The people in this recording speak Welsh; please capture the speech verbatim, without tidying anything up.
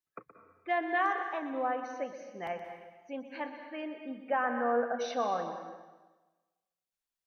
Dyna'r enwau Saesneg sy'n perthyn i ganol y sioe.